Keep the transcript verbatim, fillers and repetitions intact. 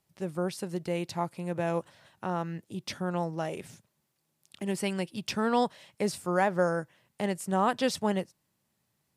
the verse of the day talking about um, eternal life. And it was saying like eternal is forever, and it's not just when it's